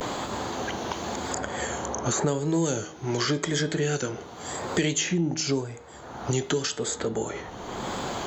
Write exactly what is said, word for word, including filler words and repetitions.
Основное, мужик лежит рядом. Причин, Джой, не то что с тобой.